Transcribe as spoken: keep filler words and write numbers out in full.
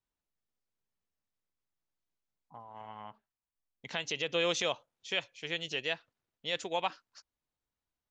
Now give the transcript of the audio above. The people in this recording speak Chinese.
啊，你看你姐姐多优秀，去学学你姐姐，你也出国吧。